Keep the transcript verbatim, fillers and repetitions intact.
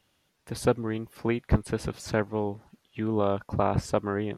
The submarine fleet consists of several "Ula"-class submarines.